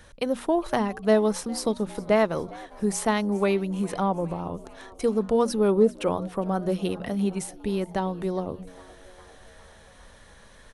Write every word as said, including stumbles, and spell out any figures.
In the fourth act there was some sort of a devil who sang waving his arm about, till the boards were withdrawn from under him and he disappeared down below.